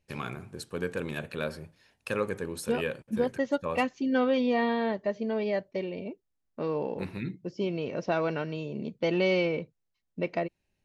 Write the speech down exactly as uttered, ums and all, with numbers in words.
semana, después de terminar clase? ¿Qué era lo que te Yo, gustaría, yo te, te hasta eso gustaba hacer? casi no veía, casi no veía tele, ¿eh? O, Ujú. pues sí, ni, o sea, bueno, ni, ni tele de cariño.